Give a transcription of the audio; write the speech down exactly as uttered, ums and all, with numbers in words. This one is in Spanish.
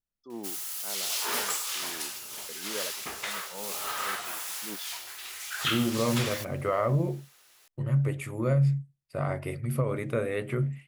tú a la, a tu vida, la que te hace mejor, perfecto, incluso. Sí, bro, mira, o sea, yo hago unas pechugas, o sea, que es mi favorita de hecho,